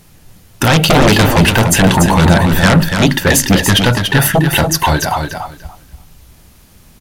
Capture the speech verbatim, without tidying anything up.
Drei Kilometer vom Stadtzentrum Kolda entfernt liegt westlich der Stadt der Flugplatz Kolda.